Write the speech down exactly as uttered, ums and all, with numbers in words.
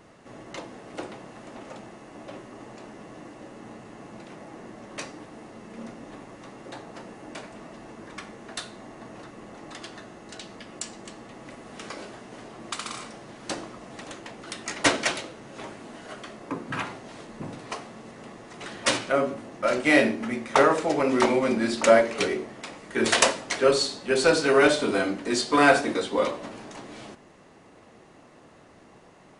Now, again, be careful when removing this back plate, because just, just as the rest of them, it's plastic as well.